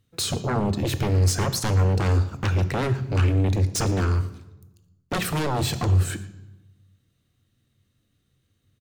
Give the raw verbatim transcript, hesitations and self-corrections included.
Und ich bin selbsternannter Allgemeinmediziner. Ich freue mich auf